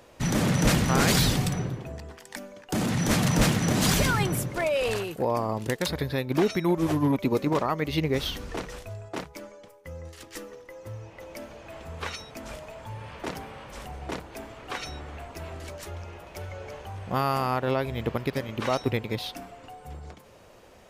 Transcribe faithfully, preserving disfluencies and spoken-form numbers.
Nice. Killing spree. Wah, mereka sering saya ngidupin dulu dulu tiba-tiba rame di sini, guys. Ah, ada lagi nih depan kita nih di batu deh nih, guys.